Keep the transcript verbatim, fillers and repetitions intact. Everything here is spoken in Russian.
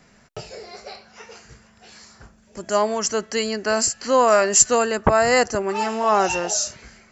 потому что ты недостоин что ли поэтому не можешь